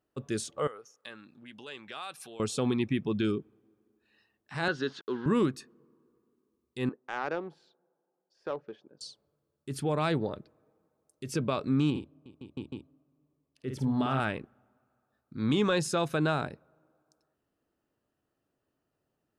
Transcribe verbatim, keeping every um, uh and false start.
this earth, and we blame God for, so many people do, has its root in Adam's selfishness. It's what I want. It's about me. It's, it's mine. Me, myself, and I.